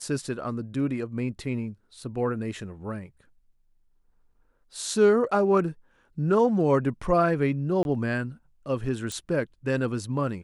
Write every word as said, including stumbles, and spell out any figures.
insisted on the duty of maintaining subordination of rank. "Sir, I would no more deprive a nobleman of his respect than of his money.